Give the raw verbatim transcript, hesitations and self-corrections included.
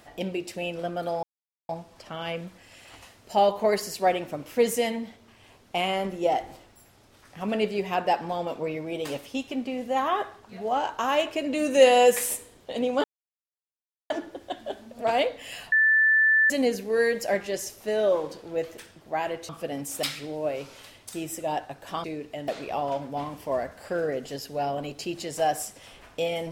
in between liminal time. Paul, of course, is writing from prison, and yet, how many of you had that moment where you're reading, if he can do that, yeah. what I can do this? Anyone? Right? And his words are just filled with gratitude, confidence, and joy. He's got a confidence and that we all long for, a courage as well. And he teaches us in